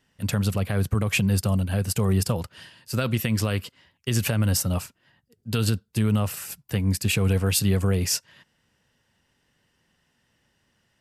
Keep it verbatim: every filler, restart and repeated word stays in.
in terms of like how its production is done and how the story is told. So that would be things like, is it feminist enough? Does it do enough things to show diversity of race?